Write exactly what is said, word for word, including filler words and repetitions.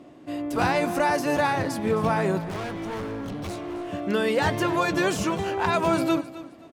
Твои фразы разбивают мой пульс, но я тобой дышу, а воздух